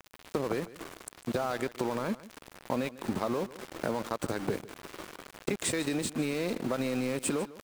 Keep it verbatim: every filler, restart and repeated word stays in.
হবে যা আগের তুলনায় অনেক ভালো এবং হাতে থাকবে। ঠিক সেই জিনিস নিয়ে বানিয়ে নিয়েছিল